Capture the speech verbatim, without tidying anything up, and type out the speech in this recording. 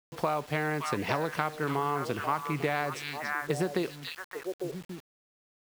snowplow parents and helicopter moms and hockey dads is that they